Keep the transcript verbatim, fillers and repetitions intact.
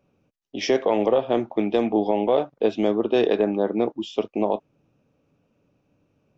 Ишәк аңгыра һәм күндәм булганга, әзмәвердәй адәмнәрне үз сыртына ата.